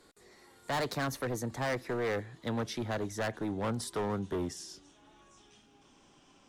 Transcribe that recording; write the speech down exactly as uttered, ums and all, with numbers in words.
That accounts for his entire career, in which he had exactly one stolen base.